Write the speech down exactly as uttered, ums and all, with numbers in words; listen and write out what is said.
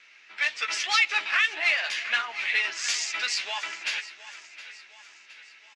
Bits of sleight of hand here. Now, Mister Swap.